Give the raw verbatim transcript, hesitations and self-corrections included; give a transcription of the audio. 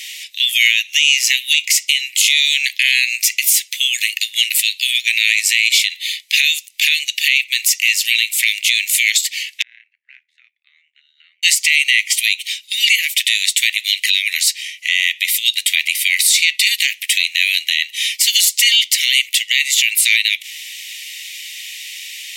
over these uh, weeks in June, and it's supporting a wonderful organisation. Pound, Pound the Pavements is running from June first and wraps up on this day next week. All you have to do is twenty-one kilometres uh, before the twenty-first, so you do that between now and then. So there's still time to register and sign up.